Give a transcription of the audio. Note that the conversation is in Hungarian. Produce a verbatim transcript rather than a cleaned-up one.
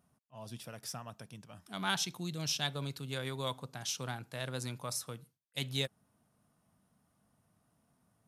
az ügyfelek számát tekintve. A másik újdonság, amit ugye a jogalkotás során tervezünk, az, hogy egyértelmű